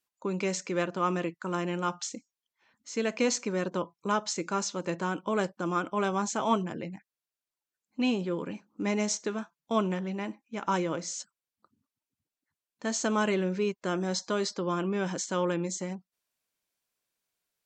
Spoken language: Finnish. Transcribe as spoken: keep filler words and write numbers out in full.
kuin keskivertoamerikkalainen lapsi, sillä keskivertolapsi kasvatetaan olettamaan olevansa onnellinen. Niin juuri, menestyvä, onnellinen ja ajoissa. Tässä Marilyn viittaa myös toistuvaan myöhässä olemiseen.